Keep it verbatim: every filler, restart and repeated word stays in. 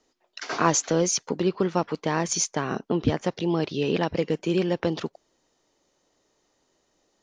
Astăzi, publicul va putea asista, în piața primăriei, la pregătirile pentru